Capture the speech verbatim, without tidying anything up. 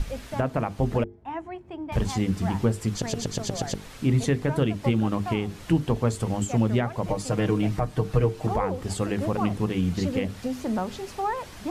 Data la popolazione precedenti di questi i ricercatori temono che tutto questo consumo di acqua possa avere un impatto preoccupante sulle forniture idriche.